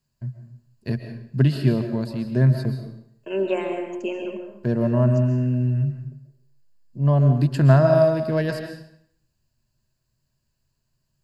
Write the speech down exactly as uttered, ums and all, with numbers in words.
eh, brígido, pues así, denso, Ya entiendo. pero no han, no han dicho nada de que vaya a ser.